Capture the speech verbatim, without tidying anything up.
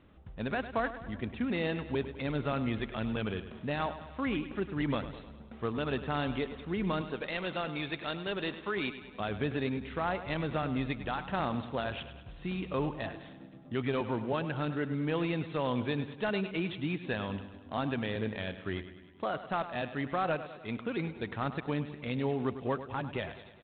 And the best part, you can tune in with Amazon Music Unlimited. Now, free for three months. For a limited time, get three months of Amazon Music Unlimited free by visiting tryamazonmusic.com slash COS. You'll get over one hundred million songs in stunning H D sound, on demand and ad-free. Plus top ad-free products, including the Consequence Annual Report podcast.